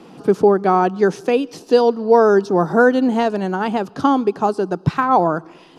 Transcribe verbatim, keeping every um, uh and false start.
before God. Your faith-filled words were heard in heaven, and I have come because of the power